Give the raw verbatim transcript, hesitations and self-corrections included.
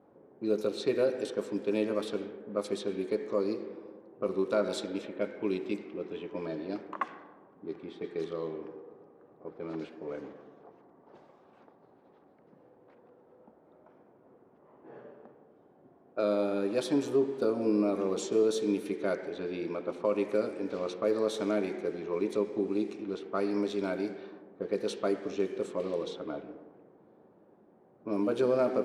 I la tercera és que Fontanella va, ser, va fer servir aquest codi per dotar de significat polític la tragicomèdia, i aquí sé que és el, el tema més polèmic. Uh, hi ha, sens dubte, una relació de significat, és a dir, metafòrica, entre l'espai de l'escenari que visualitza el públic i l'espai imaginari que aquest espai projecta fora de l'escenari. Em vaig adonar per